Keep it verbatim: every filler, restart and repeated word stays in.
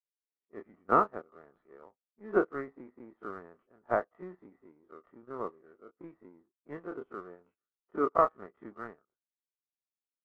If you do not have a gram scale, use a three c c syringe and pack two cc's or two milliliters of feces into the syringe to approximate two grams.